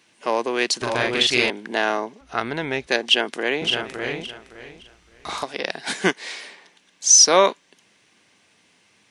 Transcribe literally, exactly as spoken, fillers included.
all the way to the all package the game. To now, I'm going to make that jump. Ready? Jump, ready? Jump, ready? Oh, yeah. So,